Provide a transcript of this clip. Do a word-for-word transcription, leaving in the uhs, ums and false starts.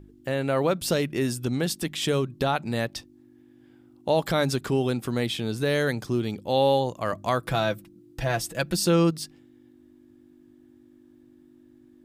And our website is the mystic show dot net. All kinds of cool information is there, including all our archived past episodes.